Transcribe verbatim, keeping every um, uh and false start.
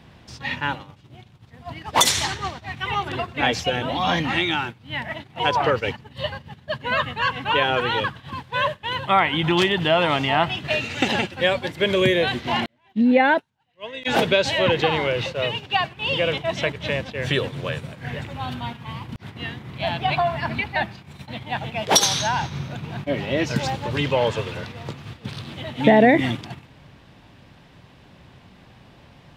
hat off. Nice then. One. Hang on. That's perfect. Yeah, that'll be good. All right, you deleted the other one, yeah? Yep, it's been deleted. Yep. We're only using the best footage anyway, so you got a second chance here. Feels way better. Yeah. Yeah. Yeah. Okay, there it is. There's three balls over there. Better?